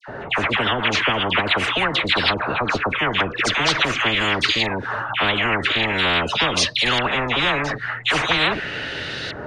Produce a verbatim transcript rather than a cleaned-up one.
If you can help me travel back and forth, you can help, help to prepare, but it's mostly for European, uh, European uh, clubs, you know, and again, if we